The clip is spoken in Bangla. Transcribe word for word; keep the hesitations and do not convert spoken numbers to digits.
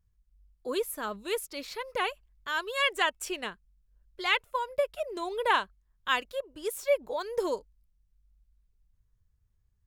ওই সাবওয়ে স্টেশনটায় আমি আর যাচ্ছি না। প্ল্যাটফর্মটা কি নোংরা আর কি বিশ্রী গন্ধ!